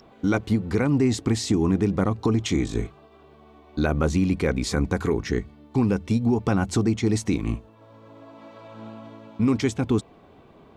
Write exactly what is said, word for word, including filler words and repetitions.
la più grande espressione del barocco leccese, la Basilica di Santa Croce con l'attiguo Palazzo dei Celestini. Non c'è stato